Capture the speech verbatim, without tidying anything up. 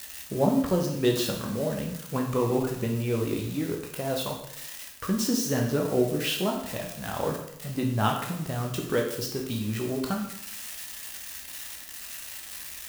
One pleasant midsummer morning, when Bobo had been nearly a year at the castle, Princess Zenza overslept half an hour and did not come down to breakfast at the usual time.